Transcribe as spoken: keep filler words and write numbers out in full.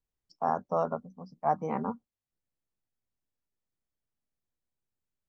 sea, todo lo que es música latina, ¿no?